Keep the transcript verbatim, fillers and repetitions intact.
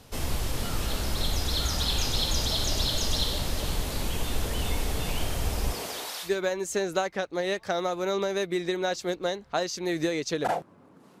Videoyu beğendiyseniz like atmayı, kanalıma abone olmayı ve bildirimleri açmayı unutmayın. Hadi şimdi videoya geçelim.